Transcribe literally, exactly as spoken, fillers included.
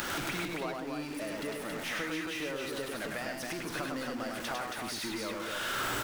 people I meet at different trade shows, different events, people coming into my photography studio.